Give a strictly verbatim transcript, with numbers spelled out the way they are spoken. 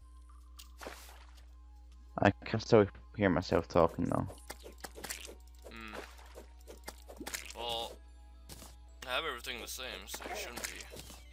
I can still hear myself talking though. Hmm. Well, I have everything the same, so you shouldn't be.